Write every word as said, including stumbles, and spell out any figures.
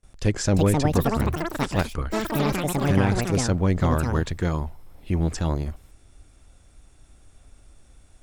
Take subway to Brooklyn, Flatbush, and ask the subway guard where to go. He will tell you.